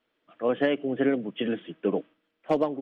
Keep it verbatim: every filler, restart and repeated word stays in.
러시아의 공세를 무찌를 수 있도록 서방